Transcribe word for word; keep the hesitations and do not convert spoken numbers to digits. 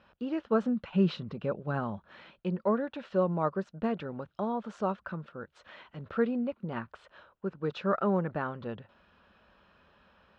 Edith was impatient to get well, in order to fill Margaret's bedroom with all the soft comforts and pretty knick-knacks with which her own abounded.